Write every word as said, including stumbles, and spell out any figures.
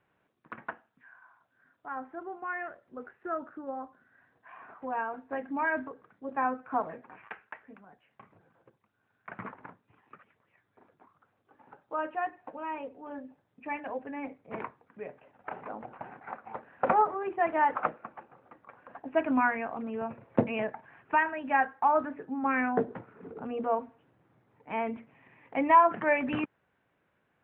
Wow, Super Mario looks so cool. Wow, it's like Mario without colors, pretty much. Well, I tried when I was trying to open it, it ripped. So, well, at least I got a second Mario amiibo. And finally got all the Super Mario amiibo. And and now for these